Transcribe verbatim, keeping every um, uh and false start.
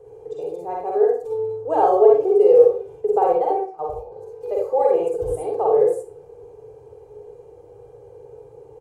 Changing tie cover? Well, what you can do is buy another towel that coordinates with the same colors